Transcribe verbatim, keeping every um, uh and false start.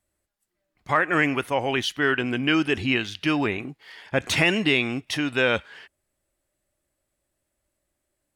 partnering with the Holy Spirit in the new that he is doing, attending to the